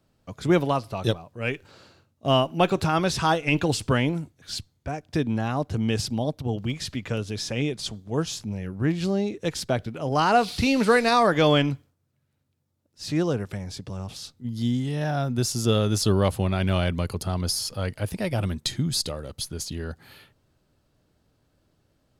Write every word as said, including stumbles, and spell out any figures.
because we have a lot to talk yep. about, right? Uh, Michael Thomas, high ankle sprain, expected now to miss multiple weeks because they say it's worse than they originally expected. A lot of teams right now are going, see you later, fantasy playoffs. Yeah, this is a this is a rough one. I know I had Michael Thomas. I, I think I got him in two startups this year.